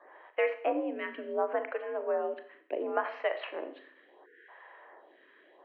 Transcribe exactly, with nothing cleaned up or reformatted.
There's any amount of love and good in the world, but you must search for it.